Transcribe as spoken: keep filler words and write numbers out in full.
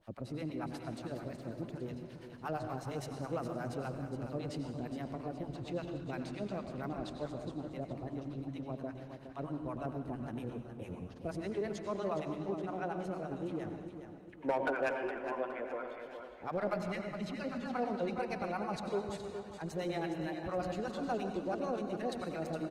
El president i l'abstenció de la resta de consellers a les bases reguladores i la convocatòria simultània per la concessió de subvencions al programa d'esports de Formentera per l'any dos mil vint-i-quatre per un import de vuitanta mil euros. President Llorenç Córdoba, benvinguts una vegada més a la Radioilla. Moltes gràcies, bon dia a tots. A veure, president, deixi'm que li faci una pregunta. Dic perquè parlant amb els clubs ens deien però les ajudes són del vint-i-quatre o del vint-i-tres, perquè les del